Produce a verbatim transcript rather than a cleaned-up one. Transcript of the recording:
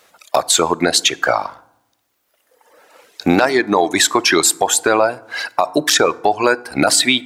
A co ho dnes čeká? Najednou vyskočil z postele a upřel pohled na svý